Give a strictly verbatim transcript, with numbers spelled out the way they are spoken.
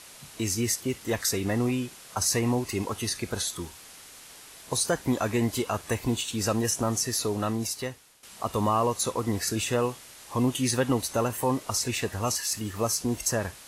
i zjistit, jak se jmenují a sejmout jim otisky prstů. Ostatní agenti a techničtí zaměstnanci jsou na místě a to málo, co od nich slyšel, ho nutí zvednout telefon a slyšet hlas svých vlastních dcer,